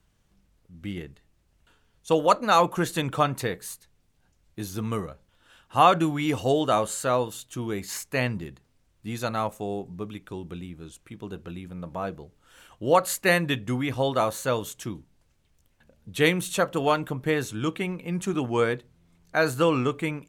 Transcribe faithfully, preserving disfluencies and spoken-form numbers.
beard. So what in our Christian context is the mirror? How do we hold ourselves to a standard? These are now for biblical believers, people that believe in the Bible. What standard do we hold ourselves to? James chapter one compares looking into the Word as though looking